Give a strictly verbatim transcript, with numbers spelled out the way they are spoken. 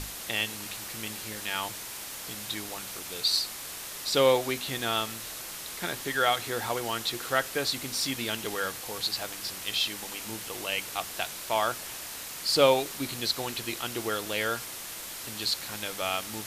and we can come in here now and do one for this. So we can um, kind of figure out here how we want to correct this. You can see the underwear, of course, is having some issue when we move the leg up that far. So we can just go into the underwear layer and just kind of uh, move